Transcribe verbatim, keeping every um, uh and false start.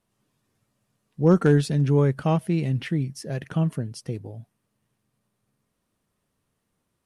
Workers enjoy coffee and treats at conference table.